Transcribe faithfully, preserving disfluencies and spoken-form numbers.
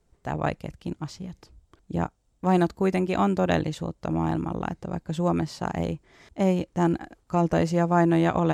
tai vaikeatkin asiat. Ja vainot kuitenkin on todellisuutta maailmalla, että vaikka Suomessa ei, ei tämän kaltaisia vainoja ole,